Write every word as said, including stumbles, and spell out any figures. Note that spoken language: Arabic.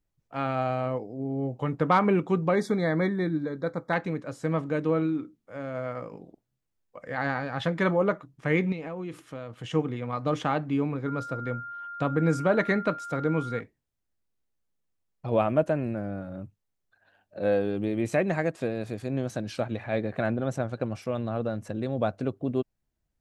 آه وكنت بعمل كود بايثون يعمل لي الداتا بتاعتي متقسمه في جدول. آه يعني عشان كده بقول لك فايدني قوي في في شغلي، ما اقدرش اعدي يوم من غير ما استخدمه. طب بالنسبه لك انت بتستخدمه ازاي؟ هو عامة آه، آه، بي- بيساعدني حاجات في في, في انه مثلا يشرح لي حاجة. كان عندنا مثلا فاكر مشروع النهارده هنسلمه، بعت له الكود